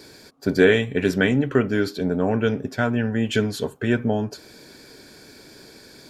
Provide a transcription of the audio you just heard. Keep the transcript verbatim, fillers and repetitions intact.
Today it is mainly produced in the northern Italian regions of Piedmont.